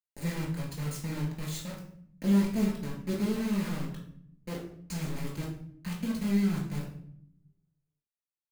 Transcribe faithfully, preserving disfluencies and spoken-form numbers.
Venuta trasferita pesce e il tempo vedeva in alto e talmente ha continuato.